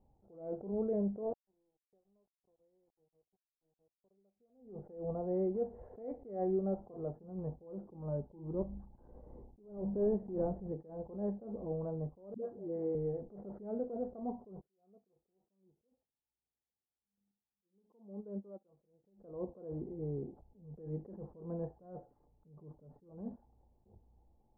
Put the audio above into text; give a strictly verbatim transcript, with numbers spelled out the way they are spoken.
es turbulento, yo sé una de ellas, sé que hay unas correlaciones mejores como la de Cool y bueno, ustedes dirán si se quedan con estas o unas mejores. Eh, pues al final de cuentas estamos considerando que los tubos son lisos. Es muy común dentro de la transferencia de calor para eh, impedir que se formen estas incrustaciones.